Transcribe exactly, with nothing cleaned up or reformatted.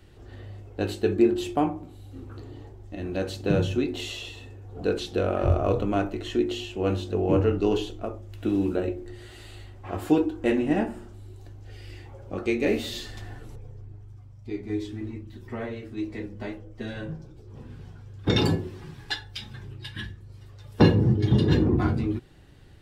That's the bilge pump, and that's the switch. That's the automatic switch. Once the water goes up to like a foot and a half. Okay guys. Okay guys, we need to try if we can tighten the padding.